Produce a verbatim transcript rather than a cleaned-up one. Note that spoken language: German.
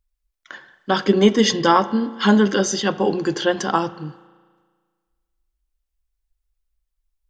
Nach genetischen Daten handelt es sich aber um getrennte Arten.